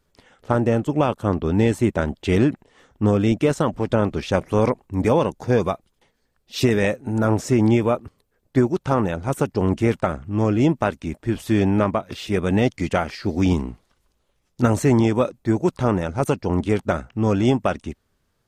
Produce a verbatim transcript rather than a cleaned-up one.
Landen Zugla Kanto Nesi Dan Jil, Noli Gesan Pujan to Shapsor, Dior Kueba. Sheve Nangsi Niva, Dugutane Hasa Jongirta, Nolin Parki Pipsu Namba Shevane Guja Shuin. Nangsi Niva, Dugutane Hasa Jongirta, Nolin Parki